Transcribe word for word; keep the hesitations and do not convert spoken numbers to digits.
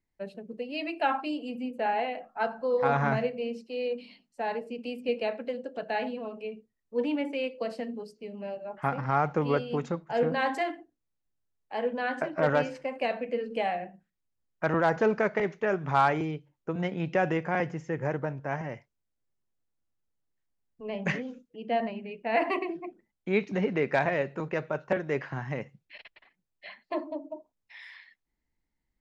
प्रश्न पूछते, ये भी काफी इजी सा है। आपको हाँ हाँ। हमारे देश के सारे सिटीज के कैपिटल तो पता ही होंगे। उन्हीं में से एक क्वेश्चन पूछती हूँ मैं हाँ आपसे हाँ, तो बस कि पूछो पूछो। अरुणाचल अ- अरुणाचल रच प्रदेश का कैपिटल क्या है? अरुणाचल का कैपिटल भाई, तुमने ईटा देखा है जिससे घर बनता है? नहीं, ईटा नहीं देखा है। ईंट नहीं देखा है तो क्या पत्थर देखा है?